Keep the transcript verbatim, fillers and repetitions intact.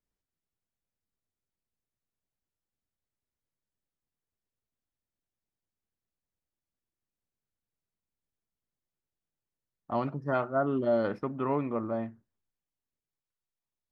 او انت شغال شوب دروينج ولا ايه؟